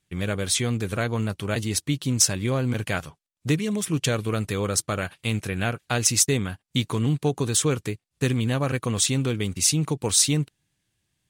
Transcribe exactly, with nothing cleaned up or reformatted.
primera versión de Dragon Naturally Speaking salió al mercado. Debíamos luchar durante horas para entrenar al sistema, y con un poco de suerte, terminaba reconociendo el veinticinco por ciento